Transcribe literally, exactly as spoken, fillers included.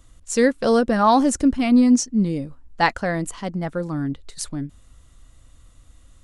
Sir Philip and all his companions knew that Clarence had never learned to swim.